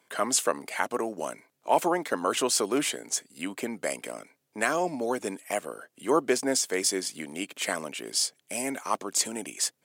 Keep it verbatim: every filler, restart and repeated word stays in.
comes from Capital One, offering commercial solutions you can bank on. Now more than ever, your business faces unique challenges and opportunities.